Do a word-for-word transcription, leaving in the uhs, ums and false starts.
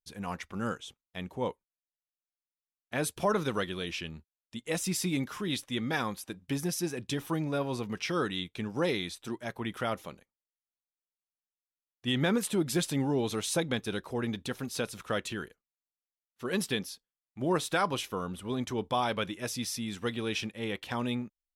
and entrepreneurs, end quote. As part of the regulation, the S E C increased the amounts that businesses at differing levels of maturity can raise through equity crowdfunding. The amendments to existing rules are segmented according to different sets of criteria. For instance, more established firms willing to abide by the S E C's Regulation A accounting